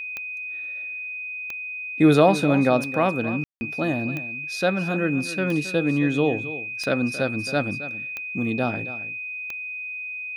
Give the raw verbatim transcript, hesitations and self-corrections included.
He was also in God's providence and plan seven hundred seventy-seven years old, seven seven seven, when he died.